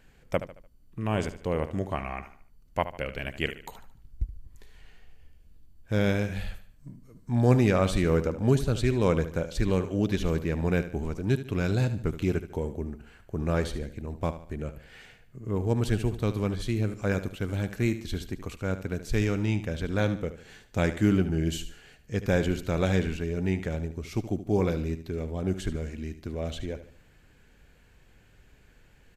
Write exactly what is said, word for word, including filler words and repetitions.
että naiset toivat mukanaan pappeuteen ja kirkkoon? Monia asioita. Muistan silloin, että silloin uutisoitiin ja monet puhuvat, että nyt tulee lämpö kirkkoon, kun, kun naisiakin on pappina. Huomasin suhtautuvani siihen ajatukseen vähän kriittisesti, koska ajattelen, että se ei ole niinkään se lämpö tai kylmyys, etäisyys tai läheisyys ei ole niinkään niin kuin sukupuoleen liittyvä, vaan yksilöihin liittyvä asia.